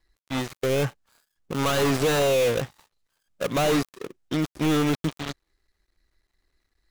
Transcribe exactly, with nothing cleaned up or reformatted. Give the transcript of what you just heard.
física, né? Mas é... Mas em, no sentido